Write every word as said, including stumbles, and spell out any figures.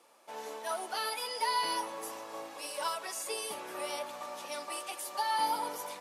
Nobody knows, we are a secret, can't be exposed.